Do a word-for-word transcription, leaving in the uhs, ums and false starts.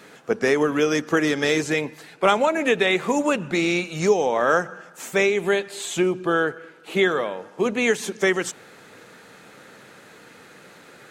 But they were really pretty amazing. But I'm wondering today, who would be your favorite superhero? Who would be your favorite?